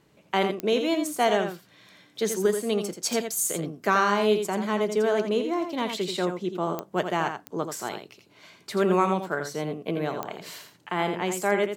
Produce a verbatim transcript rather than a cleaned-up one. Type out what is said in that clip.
And maybe instead of just listening to tips and guides on how to do it, like maybe I can actually show people what that looks like to a normal person in real life. And I started